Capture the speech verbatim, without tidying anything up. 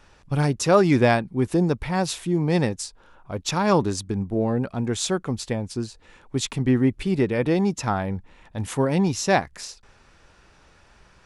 But I tell you that within the past few minutes, a child has been born under circumstances which can be repeated at any time and for any sex.